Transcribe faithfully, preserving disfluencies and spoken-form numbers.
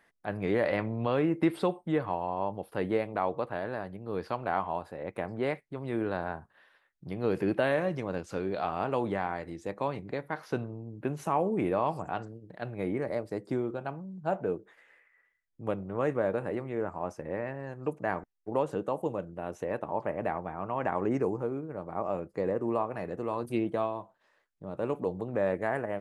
Anh nghĩ là em mới tiếp xúc với họ một thời gian đầu, có thể là những người sống đạo họ sẽ cảm giác giống như là những người tử tế, nhưng mà thật sự ở lâu dài thì sẽ có những cái phát sinh tính xấu gì đó mà anh anh nghĩ là em sẽ chưa có nắm hết được. Mình mới về có thể giống như là họ sẽ lúc nào cũng đối xử tốt với mình, là sẽ tỏ vẻ đạo mạo, nói đạo lý đủ thứ, rồi bảo ờ kệ để tôi lo cái này, để tôi lo cái kia cho. Nhưng mà tới lúc đụng vấn đề cái là em